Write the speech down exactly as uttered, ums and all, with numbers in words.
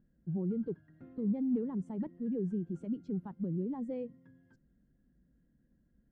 Hồ liên tục, tù nhân nếu làm sai bất cứ điều gì thì sẽ bị trừng phạt bởi lưới laser.